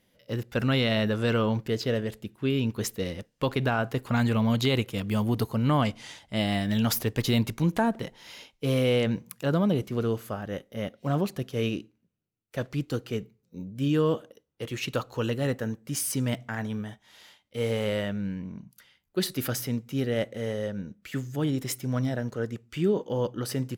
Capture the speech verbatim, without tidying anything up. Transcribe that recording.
Ed per noi è davvero un piacere averti qui in queste poche date con Angelo Maugeri che abbiamo avuto con noi eh, nelle nostre precedenti puntate. E la domanda che ti volevo fare è, una volta che hai capito che Dio è riuscito a collegare tantissime anime, ehm, questo ti fa sentire ehm, più voglia di testimoniare ancora di più, o lo senti